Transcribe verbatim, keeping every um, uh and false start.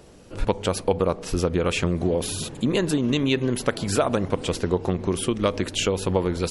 Podczas obrad zabiera się głos i między innymi jednym z takich zadań podczas tego konkursu dla tych trzyosobowych zespołów